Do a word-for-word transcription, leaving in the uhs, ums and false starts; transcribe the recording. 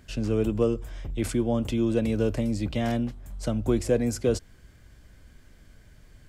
options available. If you want to use any other things, you can. Some quick settings.